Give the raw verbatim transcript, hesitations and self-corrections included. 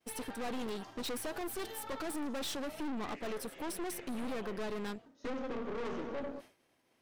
стихотворений. Начался концерт с показа небольшого фильма о полете в космос Юрия Гагарина.